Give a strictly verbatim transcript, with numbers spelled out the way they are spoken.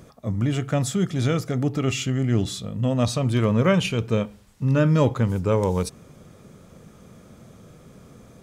Ближе к концу Экклезиаст как будто расшевелился, но на самом деле он и раньше это намеками давалось.